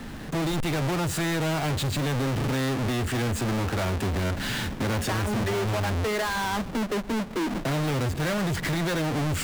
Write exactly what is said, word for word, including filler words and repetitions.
Politica, buonasera a Cecilia Del Re di Firenze Democratica. Grazie. Buonasera a tutti e tutti. Allora, speriamo di scrivere un